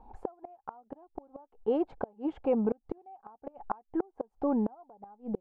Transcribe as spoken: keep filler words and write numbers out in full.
સૌને આગ્રહપૂર્વક એ જ કહીશ કે મૃત્યુને આપણે આટલું સસ્તું ન બનાવી દે.